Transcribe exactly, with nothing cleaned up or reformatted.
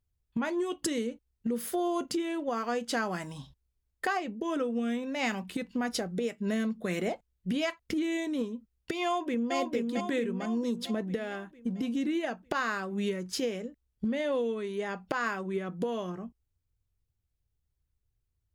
ma nyutti lupur tye woko i cawani ka ibolo wangi neno kit ma cabit nen kwede byek tye ni piny obimede ki bedo mangic mada i digri apar wiye acel me o i apar wiye aboro